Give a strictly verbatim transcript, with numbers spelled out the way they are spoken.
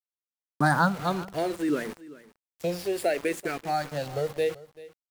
Like I'm, I'm honestly like, since it's just like basically our podcast birthday.